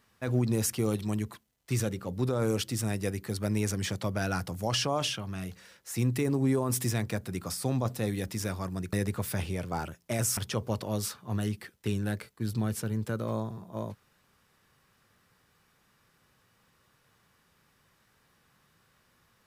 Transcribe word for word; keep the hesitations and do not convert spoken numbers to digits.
meg úgy néz ki, hogy mondjuk tizedik a Budaörs, tizenegyedik közben nézem is a tabellát a Vasas, amely szintén újonc, tizenkettedik a Szombathely, ugye tizenharmadik negyedik a Fehérvár. Ez a csapat az, amelyik tényleg küzd majd szerinted a... a...